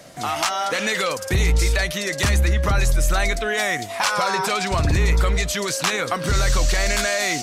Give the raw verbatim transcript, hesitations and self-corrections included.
Uh-huh. That nigga a bitch. He think he a gangster. He probably still slanging three eighty. Probably told you I'm lit. Come get you a sniff. I'm pure like cocaine in the eighties.